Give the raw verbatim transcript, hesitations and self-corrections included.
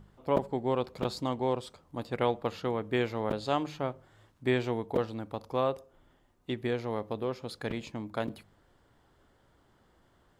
Отправку город Красногорск. Материал пошива бежевая замша, бежевый кожаный подклад и бежевая подошва с коричневым кантиком.